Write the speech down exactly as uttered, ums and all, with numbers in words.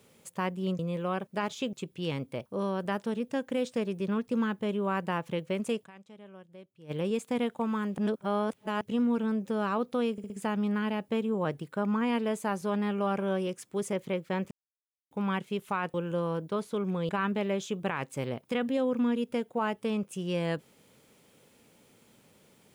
stadii inilor, dar și incipiente. Datorită creșterii din ultima perioadă a frecvenței cancerelor de piele, este recomandat, în primul rând, autoexaminarea periodică, mai ales a zonelor expuse frecvent, cum ar fi fatul, dosul mâinii, gambele și brațele. Trebuie urmărite cu atenție